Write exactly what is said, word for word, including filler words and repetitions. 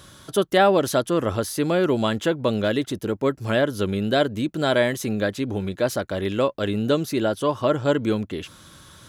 ताचो त्या वर्साचो रहस्यमय रोमांचक बंगाली चित्रपट म्हळ्यार जमीनदार दीपनारायण सिंगाची भुमिका साकारिल्लो अरिंदम सिलाचो हर हर ब्योमकेश.